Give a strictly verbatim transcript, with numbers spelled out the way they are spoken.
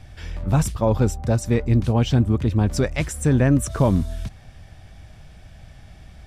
Was braucht es, dass wir in Deutschland wirklich mal zur Exzellenz kommen?